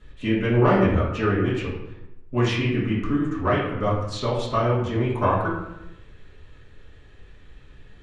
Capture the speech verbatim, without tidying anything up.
He had been right about Jerry Mitchell. Was she to be proved right about the self-styled Jimmy Crocker?